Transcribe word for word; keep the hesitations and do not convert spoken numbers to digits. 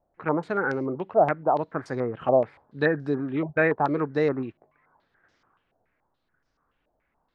بكرة مثلًا أنا من بكرة هابدأ أبطّل سجاير خلاص، ده د اليوم ده تعمله بداية ليه.